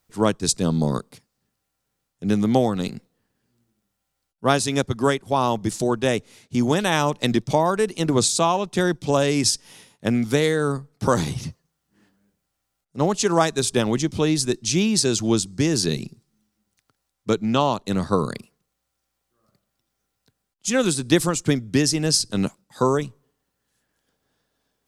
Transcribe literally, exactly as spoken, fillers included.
Write this down, Mark. And in the morning, rising up a great while before day, he went out and departed into a solitary place and there prayed. And I want you to write this down, would you please, that Jesus was busy, but not in a hurry. Do you know there's a difference between busyness and hurry?